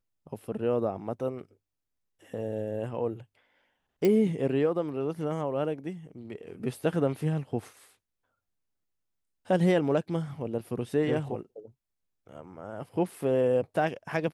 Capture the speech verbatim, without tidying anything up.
او في الرياضة عامة. أه هقول ايه الرياضة من الرياضات اللي انا هقولها لك دي بي- بيستخدم فيها الخوف؟ هل هي الملاكمة ولا ايه الفروسية الخوف ولا ده؟ أما خوف آه، بتاع حاجة